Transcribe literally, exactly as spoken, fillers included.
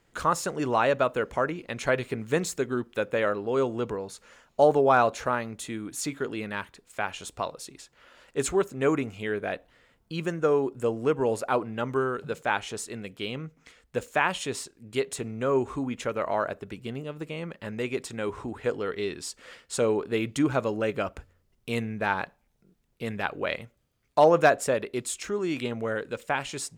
constantly lie about their party and try to convince the group that they are loyal liberals, all the while trying to secretly enact fascist policies. It's worth noting here that even though the liberals outnumber the fascists in the game, the fascists get to know who each other are at the beginning of the game, and they get to know who Hitler is. So they do have a leg up in that in that way. All of that said, it's truly a game where the fascists